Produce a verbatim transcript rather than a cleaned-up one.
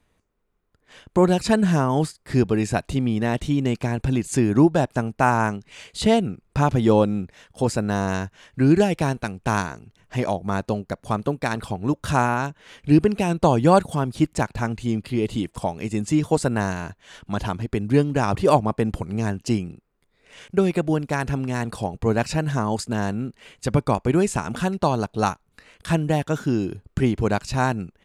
Production House คือบริษัทที่มีหน้าที่ในการผลิตสื่อรูปแบบต่างๆเช่นภาพยนตร์โฆษณาหรือรายการต่างๆให้ออกมาตรงกับความต้องการของลูกค้าหรือเป็นการต่อยอดความคิดจากทางทีมครีเอทีฟของเอเจนซี่โฆษณามาทำให้เป็นเรื่องราวที่ออกมาเป็นผลงานจริงโดยกระบวนการทำงานของ Production House นั้นจะประกอบไปด้วยสามขั้นตอนหลักๆขั้นแรกก็คือ Pre-Production